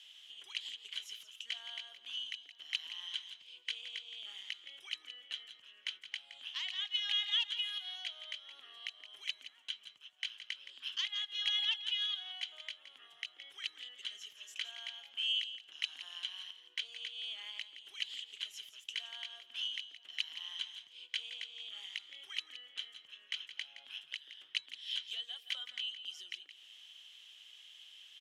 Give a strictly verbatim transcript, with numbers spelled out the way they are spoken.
Because you first loved me. Yeah. I love you, I love you. I love you, I love you. Because you first loved me. Yeah. Because you first loved me. Yeah. Your love for me is a real.